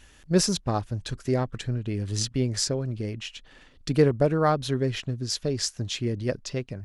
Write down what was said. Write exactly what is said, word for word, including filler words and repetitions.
Missus Boffin took the opportunity of his being so engaged to get a better observation of his face than she had yet taken.